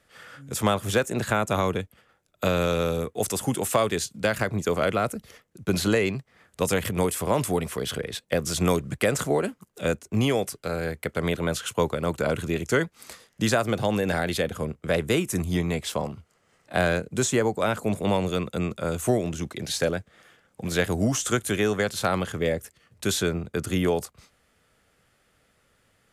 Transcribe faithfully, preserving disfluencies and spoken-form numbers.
het voormalige verzet in de gaten houden. Uh, of dat goed of fout is, daar ga ik me niet over uitlaten. Het punt is alleen dat er nooit verantwoording voor is geweest. Het is nooit bekend geworden. Het N I O D, uh, ik heb daar meerdere mensen gesproken en ook de huidige directeur, die zaten met handen in de haar, die zeiden gewoon, wij weten hier niks van. Uh, dus die hebben ook aangekondigd onder andere een, een uh, vooronderzoek in te stellen, om te zeggen hoe structureel werd er samengewerkt tussen het R I O D